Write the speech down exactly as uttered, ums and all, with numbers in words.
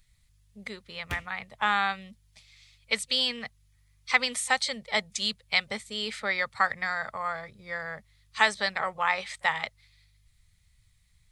goopy in my mind. Um, it's being having such a, a deep empathy for your partner or your husband or wife that